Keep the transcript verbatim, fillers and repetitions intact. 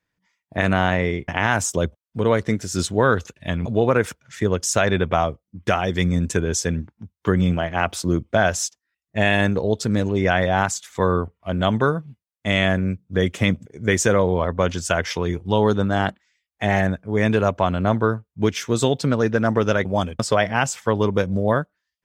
And I asked, like, what do I think this is worth? And what would I f- feel excited about diving into this and bringing my absolute best? And ultimately, I asked for a number, and they came, they said, oh, our budget's actually lower than that. And we ended up on a number, which was ultimately the number that I wanted. So I asked for a little bit more,